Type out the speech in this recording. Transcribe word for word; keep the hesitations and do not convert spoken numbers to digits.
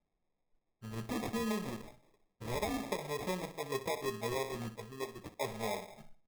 Nie tylko nie mówię. W ramach ogłoszonych na etapie bojowym nie powinno być odwołań.